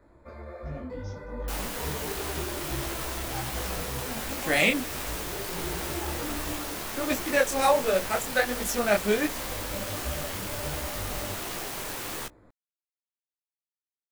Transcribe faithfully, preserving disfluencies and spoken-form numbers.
Train? Du bist wieder zu Hause. Hast du deine Mission erfüllt?